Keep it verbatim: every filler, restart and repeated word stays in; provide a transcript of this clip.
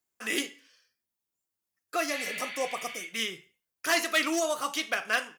นี้ก็ยังเห็นทำตัวปกติดีใครจะไปรู้ว่าเขาคิดแบบนั้น